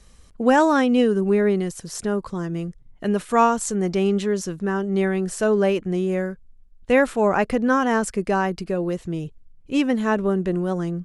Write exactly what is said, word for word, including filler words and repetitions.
Well I knew the weariness of snow climbing, and the frosts and the dangers of mountaineering so late in the year. Therefore I could not ask a guide to go with me, even had one been willing.